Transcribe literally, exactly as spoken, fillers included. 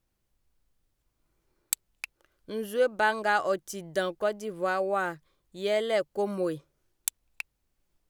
Nzue banga oti dans Cote d'Ivoire wa yɛlɛ komoe.